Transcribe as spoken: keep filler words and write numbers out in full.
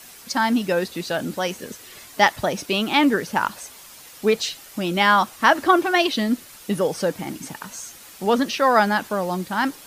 time he goes to certain places. That place being Andrew's house, which we now have confirmation is also Penny's house. I wasn't sure on that for a long time.